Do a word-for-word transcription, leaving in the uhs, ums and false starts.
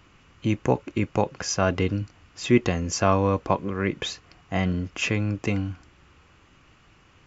Epok Epok Sardin Sweet and Sour Pork Ribs and Cheng Tng